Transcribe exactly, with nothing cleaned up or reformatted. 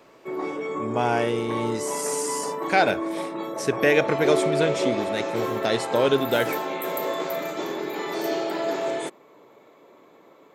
Mas, cara, você pega pra pegar os filmes antigos, né? Que vão contar a história do Darth